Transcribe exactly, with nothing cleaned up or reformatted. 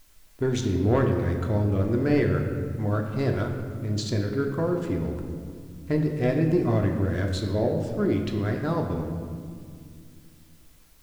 Thursday morning I called on the mayor, Mark Hanna, and Senator Garfield, and added the autographs of all three to my album.